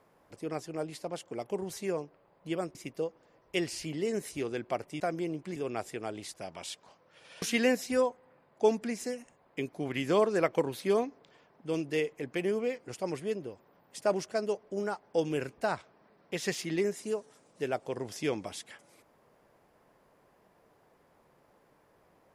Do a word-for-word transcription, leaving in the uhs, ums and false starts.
El Partido Nacionalista Vasco, la corrupción lleva implícito el silencio del partido, también implica nacionalista vasco. Un silencio cómplice, encubridor de la corrupción, donde el P N V, lo estamos viendo, está buscando una omertá, ese silencio de la corrupción vasca.